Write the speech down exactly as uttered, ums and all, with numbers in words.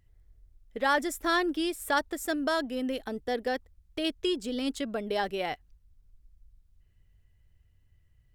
राजस्थान गी सत्त संभागें दे अंतर्गत तेत्ती जि'लें च बंडेआ गेआ ऐ।